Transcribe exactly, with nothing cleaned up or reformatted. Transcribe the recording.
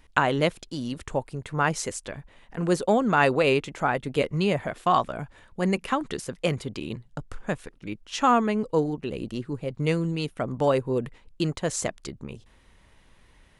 I left Eve talking to my sister, and was on my way to try to get near her father, when the Countess of Enterdean, a perfectly charming old lady who had known me from boyhood, intercepted me.